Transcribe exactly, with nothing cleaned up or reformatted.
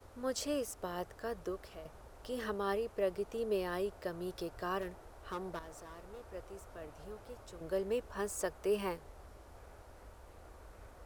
मुझे इस बात का दुख है कि हमारी प्रगति में आई कमी के कारण हम बाजार में प्रतिस्पर्धियों के चुंगल में फंस सकते हैं।